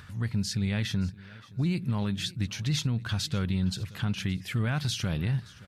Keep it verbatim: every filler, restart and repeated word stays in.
reconciliation, we acknowledge the traditional custodians of country throughout Australia